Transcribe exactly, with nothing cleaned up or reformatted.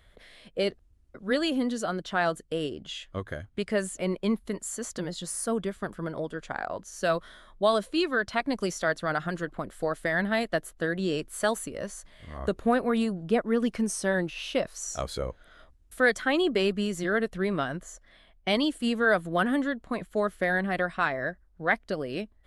It really hinges on the child's age. Okay. Because an infant system is just so different from an older child. So while a fever technically starts around one hundred point four Fahrenheit, that's thirty-eight Celsius, uh, the point where you get really concerned shifts. How so? For a tiny baby, zero to three months, any fever of one hundred point four Fahrenheit or higher, rectally,